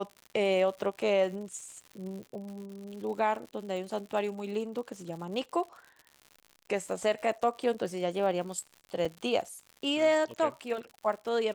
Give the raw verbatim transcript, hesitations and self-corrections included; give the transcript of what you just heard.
eh, otro que es un, un lugar donde hay un santuario muy lindo que se llama Nikko, que está cerca de Tokio, entonces ya llevaríamos tres días. Y de okay. Tokio, el cuarto día